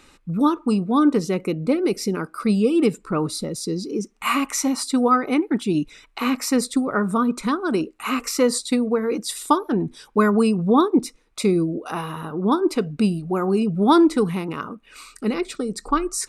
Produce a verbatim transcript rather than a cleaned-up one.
What we want as academics in our creative processes is access to our energy, access to our vitality, access to where it's fun, where we want to uh, want to be, where we want to hang out. And actually, it's quite